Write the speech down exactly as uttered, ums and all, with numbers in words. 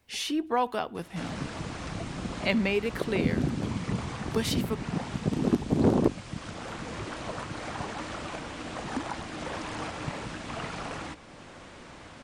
She broke up with him and made it clear, but she forgot.